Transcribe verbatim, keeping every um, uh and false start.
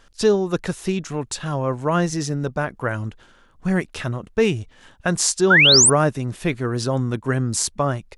Still the cathedral tower rises in the background, where it cannot be, and still no writhing figure is on the grim spike.